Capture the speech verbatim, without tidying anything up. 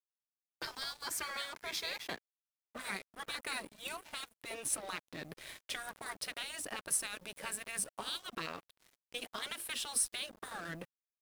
a little listener appreciation. All right, Rebecca, you have been selected to report today's episode because it is all about the unofficial state bird